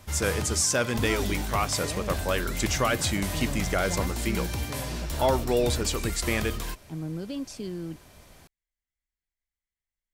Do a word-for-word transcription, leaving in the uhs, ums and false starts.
It's a, it's a seven-day-a-week process with our players to try to keep these guys on the field. Our roles have certainly expanded. And we're moving to